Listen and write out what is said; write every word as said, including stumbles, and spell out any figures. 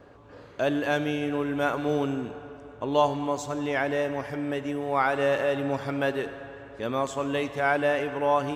الأمين المأمون. اللهم صل على محمد وعلى آل محمد كما صليت على إبراهيم